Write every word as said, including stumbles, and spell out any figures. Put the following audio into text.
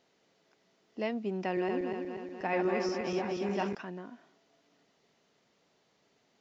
Lamb Vindaloo Gyros and Yakizakana